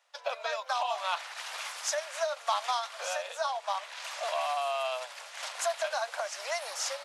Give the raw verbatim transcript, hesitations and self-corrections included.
没有空啊，生资很忙啊，生资好忙。哇，这真的很可惜，因为你先。